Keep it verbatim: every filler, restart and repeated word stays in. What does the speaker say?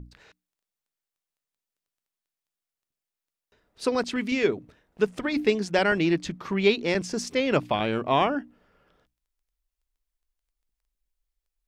So let's review. The three things that are needed to create and sustain a fire are